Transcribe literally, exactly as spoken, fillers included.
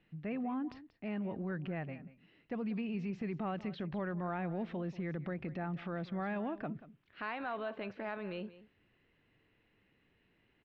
they want and what we're getting. W B E Z City Politics reporter Mariah Woelfel is here to break it down for us. Mariah, welcome. Hi, Melba. Thanks for having me.